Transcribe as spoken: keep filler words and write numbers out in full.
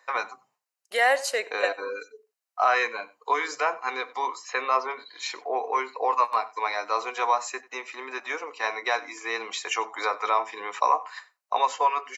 demedim. Gerçekten. Ee, aynen. O yüzden hani bu senin az önce şimdi o, o oradan aklıma geldi. Az önce bahsettiğim filmi de diyorum ki hani gel izleyelim işte çok güzel dram filmi falan. Ama sonra